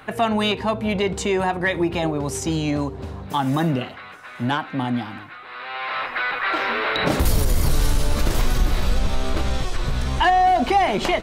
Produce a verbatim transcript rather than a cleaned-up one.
A fun week. Hope you did too. Have a great weekend. We will see you on Monday, not mañana. Okay, shit.